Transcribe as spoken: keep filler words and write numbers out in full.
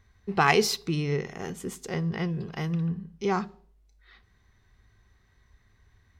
Beispiel. Es ist ein, ein, ein ja,